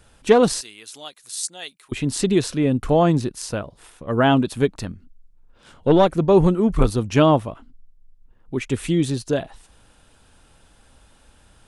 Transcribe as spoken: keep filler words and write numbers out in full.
Jealousy is like the snake which insidiously entwines itself around its victim, or like the Pohon Upas of Java, which diffuses death.